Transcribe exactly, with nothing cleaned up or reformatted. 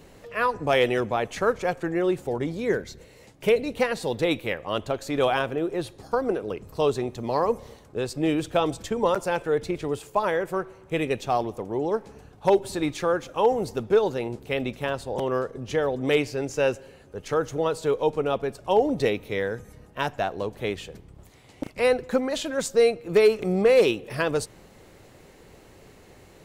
out by a nearby church after nearly forty years. Candy Castle Daycare on Tuxedo Avenue is permanently closing tomorrow. This news comes two months after a teacher was fired for hitting a child with a ruler. Hope City Church owns the building. Candy Castle owner Gerald Mason says the church wants to open up its own daycare at that location. And commissioners think they may have a